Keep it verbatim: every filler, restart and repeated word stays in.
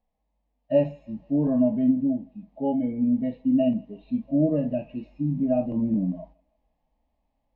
Essi furono venduti come un investimento sicuro ed accessibile ad ognuno.